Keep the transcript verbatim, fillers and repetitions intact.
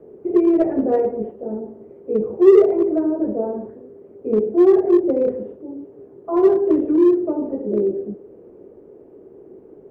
leren en bij te staan, in goede en kwade dagen, in voor- en tegenspoed, alle seizoenen van het leven.